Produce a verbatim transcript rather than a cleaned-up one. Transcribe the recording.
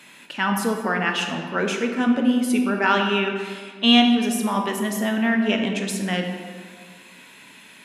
counsel for a national grocery company, SuperValu, and he was a small business owner. He had interest in a